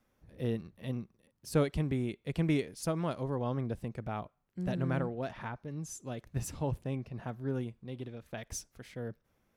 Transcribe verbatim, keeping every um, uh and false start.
And, and so it can be, it can be somewhat overwhelming to think about mm-hmm. that no matter what happens, like this whole thing can have really negative effects for sure.